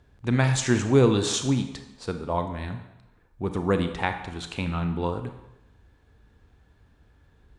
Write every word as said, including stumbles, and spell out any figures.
"The master's will is sweet," said the dog man, with the ready tact of his canine blood.